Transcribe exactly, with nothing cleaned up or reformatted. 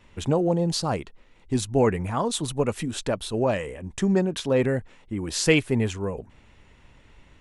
There was no one in sight. His boarding house was but a few steps away, and two minutes later he was safe in his room.